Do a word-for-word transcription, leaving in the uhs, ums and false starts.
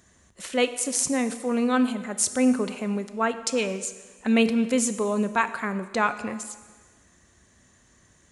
The flakes of snow falling on him had sprinkled him with white tears and made him visible on the background of darkness.